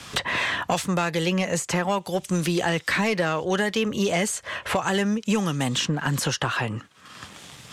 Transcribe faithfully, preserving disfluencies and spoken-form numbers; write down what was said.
Offenbar gelinge es Terrorgruppen wie Al-Qaida oder dem I S, vor allem junge Menschen anzustacheln.